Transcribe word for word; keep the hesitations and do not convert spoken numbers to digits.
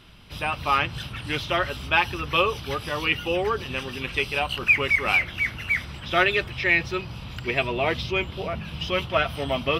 Out fine. We're going to start at the back of the boat, work our way forward, and then we're going to take it out for a quick ride. Starting at the transom, we have a large swim, pl swim platform on both